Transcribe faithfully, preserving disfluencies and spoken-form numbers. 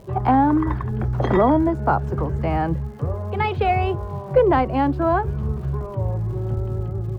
am rolling this popsicle stand. Good night, Sherry. Good night, Angela.